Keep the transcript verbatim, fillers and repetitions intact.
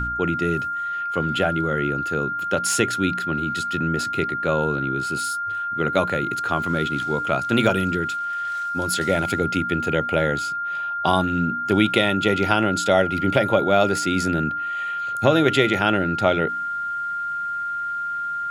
what he did from January until that six weeks when he just didn't miss a kick at goal, and he was just, we were like, okay, it's confirmation he's world class. Then he got injured. Munster again have to go deep into their players. On the weekend, J J Hanrahan started. He's been playing quite well this season, and the whole thing with J J Hanrahan, Tyler,